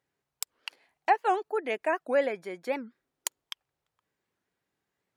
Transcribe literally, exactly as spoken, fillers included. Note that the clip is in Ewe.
Eƒe ŋku ɖeka koe le dzedzem.